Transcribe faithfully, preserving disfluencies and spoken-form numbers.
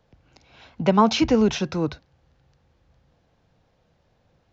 да молчи ты лучше тут